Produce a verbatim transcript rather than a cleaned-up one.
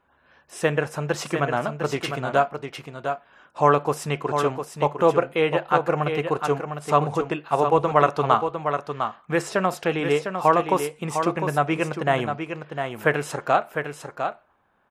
centre സന്ദർശിക്കുമെന്നാണ് പ്രതീക്ഷിക്കുന്നത് പ്രതീക്ഷിക്കുന്നത് ഹോളോകോസ്റ്റിനെ കുറിച്ചും ഒക്ടോബർ ഏഴ് ആക്രമണത്തെക്കുറിച്ചും സമൂഹത്തിൽ അവബോധം വളർത്തുന്ന വളർത്തുന്ന വെസ്റ്റേൺ ഓസ്ട്രേലിയയിലെ ഹോളോകോസ്റ്റ് ഇൻസ്റ്റിറ്റ്യൂട്ടിന്റെ നവീകരണത്തിനായും നവീകരണത്തിനായും ഫെഡറൽ സർക്കാർ ഫെഡറൽ സർക്കാർ